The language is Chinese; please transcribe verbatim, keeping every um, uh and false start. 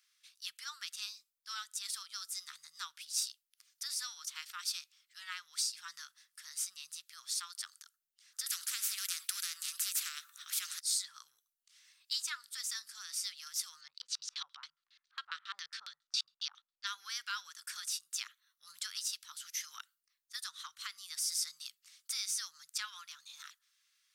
也不用每天都要接受幼稚男的闹脾气。这时候我才发现，原来我喜欢的可能是年纪比我稍长的。这种看似有点多的年纪差，好像很适合我。印象最深刻的是有一次我们一起翘班，他把他的课请掉，然后我也把我的课请假，我们就一起跑出去玩。这种好叛逆的师生恋，这也是我们交往两年来